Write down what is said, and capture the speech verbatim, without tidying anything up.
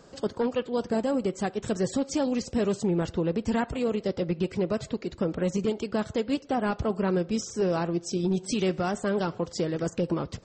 კონკრეტულად გადავიდეთ საკითხებზე სოციალური სფეროს მიმართულებით, რა პრიორიტეტები გექნებათ თუ კი თქვენ პრეზიდენტი გახდებით და რა პროგრამების, არ ვიცი, ინიცირებას ან განხორციელებას გეგმავთ?